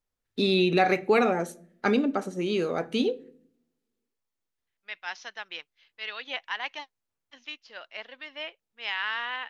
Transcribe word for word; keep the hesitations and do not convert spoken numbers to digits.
y la recuerdas. A mí me pasa seguido, ¿a ti? Me pasa también. Pero oye, ahora que has dicho R B D, me ha